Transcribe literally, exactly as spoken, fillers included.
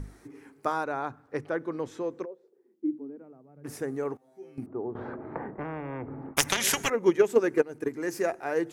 para estar con nosotros y poder alabar al Señor juntos. Estoy súper orgulloso de que nuestra iglesia ha hecho